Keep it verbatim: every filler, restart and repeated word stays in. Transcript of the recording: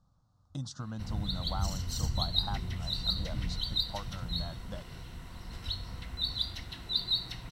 instrumental in allowing SoFi to happen, right? I mean, yeah, he's a big partner in that, that